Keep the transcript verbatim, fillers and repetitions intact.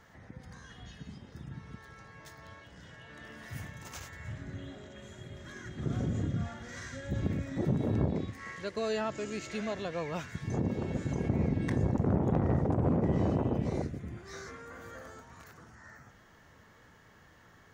देखो यहाँ पे भी स्टीमर लगा हुआ।